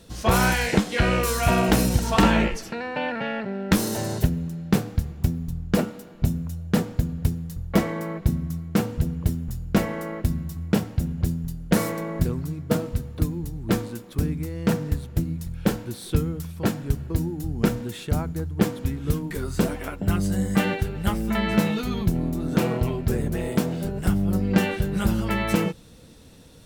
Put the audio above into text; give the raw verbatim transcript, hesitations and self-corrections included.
Fight your own fight. Tell me about the dough, is a twig in his beak, the surf on your bow, and the shark that waits below. Cause I got nothing, nothing to lose, oh baby.